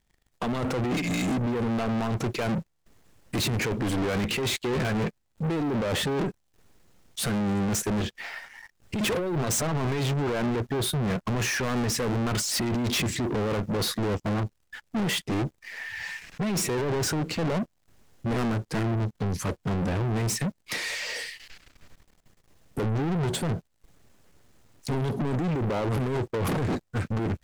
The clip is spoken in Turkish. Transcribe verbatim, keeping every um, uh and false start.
Ama tabii bir yanından mantıken için çok üzülüyor. Yani keşke hani belli başlı hani nasıl denir, hiç olmasa ama mecburen yapıyorsun ya. Ama şu an mesela bunlar seri çiftlik olarak basılıyor falan. Hoş değil. Neyse ve Russell Keller Muhammed'den unuttum Fatma'dan devam. Neyse. Buyurun lütfen. Unutma değil de bağlamayı yapalım. Buyurun.